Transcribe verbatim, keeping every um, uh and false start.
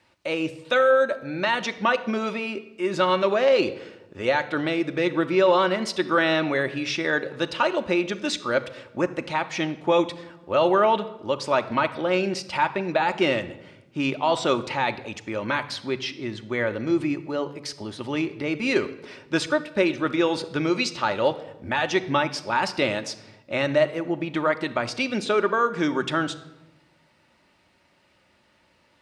A third Magic Mike movie is on the way. The actor made the big reveal on Instagram where he shared the title page of the script with the caption, quote, "Well, world, looks like Mike Lane's tapping back in." He also tagged H B O Max, which is where the movie will exclusively debut. The script page reveals the movie's title, Magic Mike's Last Dance, and that it will be directed by Steven Soderbergh, who returns